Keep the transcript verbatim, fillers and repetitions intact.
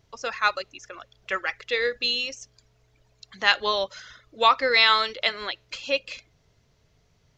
also have like these kind of like director bees that will walk around and like pick